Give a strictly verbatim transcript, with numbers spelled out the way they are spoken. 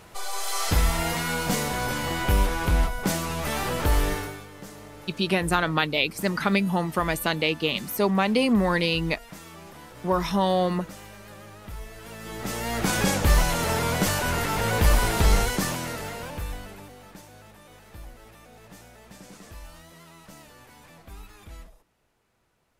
Weekends on a Monday because I'm coming home from a Sunday game. So Monday morning, we're home.